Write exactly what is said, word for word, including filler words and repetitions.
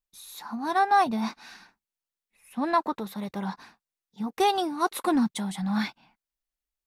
触らないで。そんなことされたら余計に熱くなっちゃうじゃない。